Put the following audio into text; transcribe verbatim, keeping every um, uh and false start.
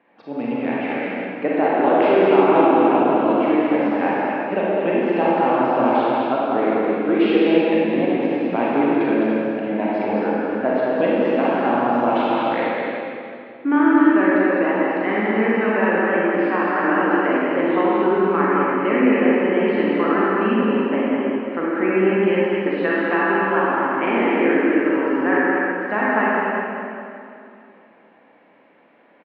Tool manufacturing. Get that luxury Tahoe without the luxury price tag. Hit up quince.com slash upgrade for free shipping and three hundred sixty-five day returns on your next order. That's quince.com slash upgrade. Mom deserves the best, and there's no better place to shop for Mother's Day than Whole Foods Market. They're your destination for unbeatable savings, from premium gifts to show-stopping flowers and irresistible desserts. Start by